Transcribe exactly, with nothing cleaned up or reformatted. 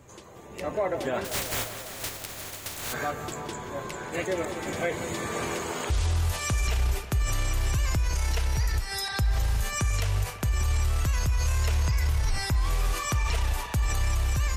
Aku ada. Ya. Ini dia, baik.